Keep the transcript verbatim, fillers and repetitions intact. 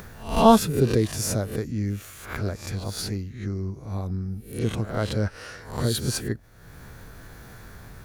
out of the data set that you've collected, obviously you um, you'll talk about a quite specific